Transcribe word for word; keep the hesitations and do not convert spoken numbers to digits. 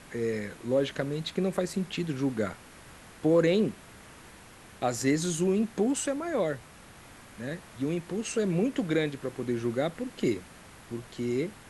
é, logicamente que não faz sentido julgar. Porém, às vezes o impulso é maior, né? E o impulso é muito grande para poder julgar, por quê? Porque